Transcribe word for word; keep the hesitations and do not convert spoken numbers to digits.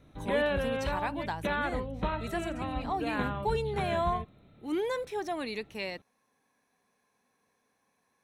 거의 동생이 잘하고 나서는 의사 선생님이 어, 얘 웃고 있네요. 웃는 표정을 이렇게